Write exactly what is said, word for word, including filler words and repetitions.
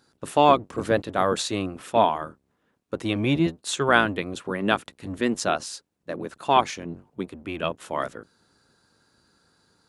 The fog prevented our seeing far, but the immediate surroundings were enough to convince us that with caution we could beat up farther.